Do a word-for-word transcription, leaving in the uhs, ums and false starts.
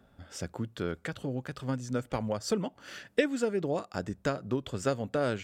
Ça coûte quatre euros quatre-vingt-dix-neuf par mois seulement, et vous avez droit à des tas d'autres avantages.